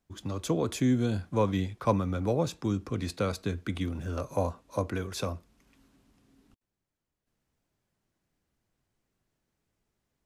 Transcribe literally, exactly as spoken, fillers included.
to tusind og toogtyve, hvor vi kommer med vores bud på de største begivenheder og oplevelser.